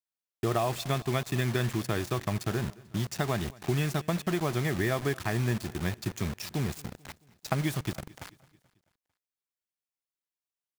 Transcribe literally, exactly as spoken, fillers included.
열아홉 시간 동안 진행된 조사에서 경찰은 이 차관이 본인 사건 처리 과정에 외압을 가했는지 등을 집중 추궁했습니다. 장규석 기자입니다.